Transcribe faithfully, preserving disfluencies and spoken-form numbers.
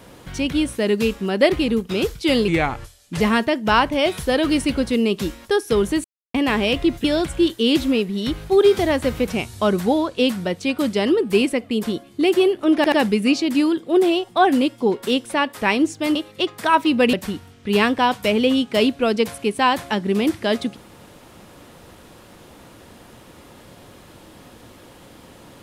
बच्चे की surrogate mother के रूप में चुन लिया। जहाँ तक बात है सरोगेसी को चुनने की, तो सोर्सेस कहना है कि पियर्स की एज में भी पूरी तरह से फिट हैं और वो एक बच्चे को जन्म दे सकती थी, लेकिन उनका बिजी शेड्यूल उन्हें और निक को एक साथ टाइम स्पेंड एक काफी बड़ी थी। प्रियंका पहले ही कई प्रोजेक्ट्स के साथ एग्रीमेंट कर चुकी